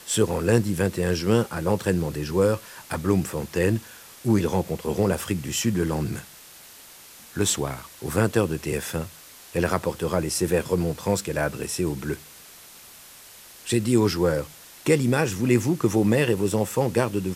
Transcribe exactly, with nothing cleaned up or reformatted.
se rend lundi vingt et un juin à l'entraînement des joueurs à Bloemfontein, où ils rencontreront l'Afrique du Sud le lendemain. Le soir, aux vingt heures de T F un, elle rapportera les sévères remontrances qu'elle a adressées aux Bleus. J'ai dit aux joueurs, « Quelle image voulez-vous que vos mères et vos enfants gardent de